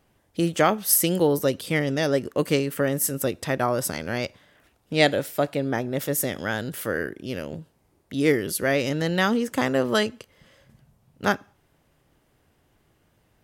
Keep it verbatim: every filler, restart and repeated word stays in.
He drops singles like here and there. Like, okay, for instance, like Ty Dolla Sign, right? He had a fucking magnificent run for, you know, years, right? And then now he's kind of like not